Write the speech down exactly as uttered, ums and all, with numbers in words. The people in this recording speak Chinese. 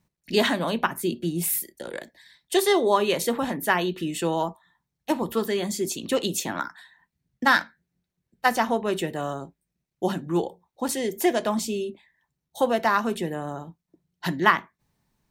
也很容易把自己逼死的人。就是我也是会很在意，比如说诶我做这件事情，就以前啦，那大家会不会觉得我很弱，或是这个东西会不会大家会觉得很烂，